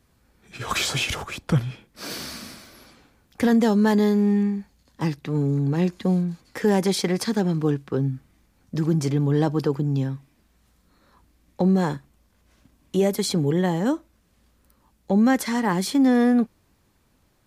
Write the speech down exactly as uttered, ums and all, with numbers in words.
여기서 이러고 있다니. 그런데 엄마는 알뚱말뚱 그 아저씨를 쳐다만 볼 뿐 누군지를 몰라보더군요. 엄마, 이 아저씨 몰라요? 엄마 잘 아시는